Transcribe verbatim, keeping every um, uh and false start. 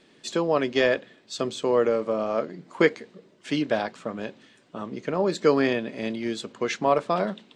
You still want to get some sort of uh, quick feedback from it. Um, you can always go in and use a push modifier.